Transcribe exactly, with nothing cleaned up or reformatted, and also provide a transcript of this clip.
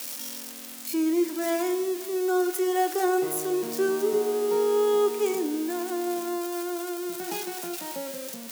Cine non ti ragazzo tu